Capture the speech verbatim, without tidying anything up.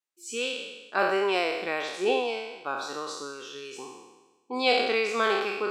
детей, об днях их рождения во взрослую жизнь. Некоторые из маленьких